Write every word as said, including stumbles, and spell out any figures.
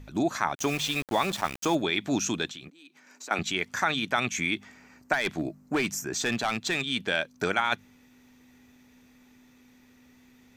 卢卡中心广场周围部署的警力上街抗议当局逮捕为此伸张正义的德拉